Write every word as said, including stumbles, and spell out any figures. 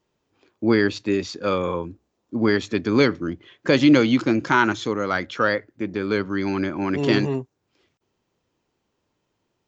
Where's this, uh, where's the delivery? Because, you know, you can kind of sort of like track the delivery on it on the mm-hmm. can.